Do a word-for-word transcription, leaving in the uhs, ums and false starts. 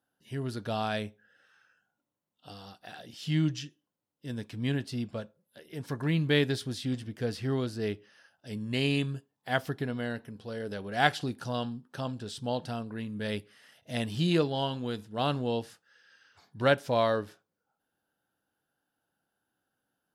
Here was a guy, uh, huge in the community, but and for Green Bay, this was huge because here was a a name African-American player that would actually come come to small-town Green Bay, and he, along with Ron Wolf, Brett Favre,